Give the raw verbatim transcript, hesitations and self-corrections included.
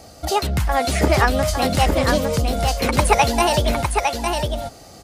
क्या? I'm not snake, I'm not snake, अच्छा लगता है लेकिन अच्छा लगता है लेकिन